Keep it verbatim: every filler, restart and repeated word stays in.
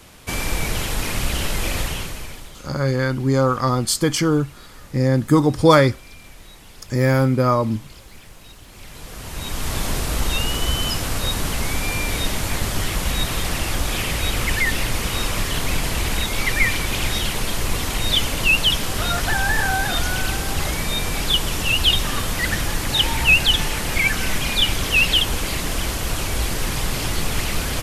And we are on Stitcher and Google Play. And um,